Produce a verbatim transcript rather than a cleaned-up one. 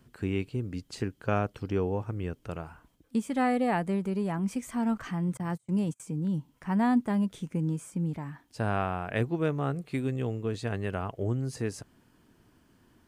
그에게 미칠까 두려워함이었더라. 이스라엘의 아들들이 양식 사러 간 자 중에 있으니 가나안 땅에 기근이 있음이라. 자, 애굽에만 기근이 온 것이 아니라 온 세상